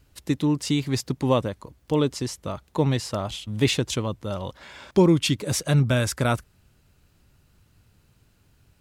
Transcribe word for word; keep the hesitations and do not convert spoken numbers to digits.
v titulcích vystupovat jako policista, komisař, vyšetřovatel, poručík S N B, zkrátka